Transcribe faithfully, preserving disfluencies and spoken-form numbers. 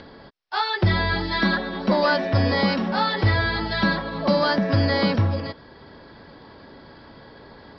Oh na na, what's my name? Oh na na, what's my name?